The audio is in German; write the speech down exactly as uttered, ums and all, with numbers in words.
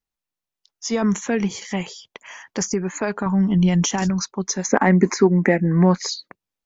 Sie haben völlig Recht, dass die Bevölkerung in die Entscheidungsprozesse einbezogen werden muss.